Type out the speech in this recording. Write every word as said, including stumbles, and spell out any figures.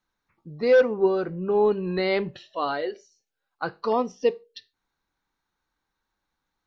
There were no named files, a concept